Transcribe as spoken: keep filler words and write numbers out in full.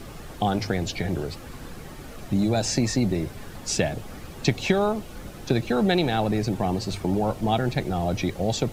on transgenderism. The U S C C D said, to cure, to the cure of many maladies and promises for more modern technology also